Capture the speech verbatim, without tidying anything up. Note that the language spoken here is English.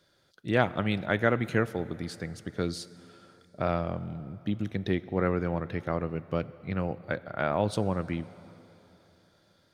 Yeah, I mean, I gotta be careful with these things because um, people can take whatever they want to take out of it. But you know, I, I also want to be